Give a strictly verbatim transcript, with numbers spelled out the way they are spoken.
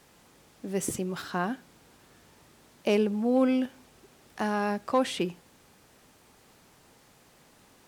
ושמחה אל מול הקושי.